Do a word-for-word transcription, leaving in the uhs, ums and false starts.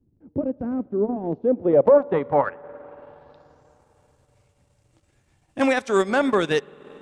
But it's, after all, simply a birthday party. And we have to remember that